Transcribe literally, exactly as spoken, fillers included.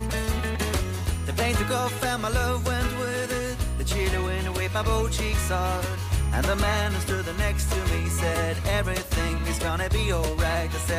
The plane took off and my love went with it. The chilly wind waved my both cheeks hard. And the man who stood next to me said, everything is gonna be alright. I said,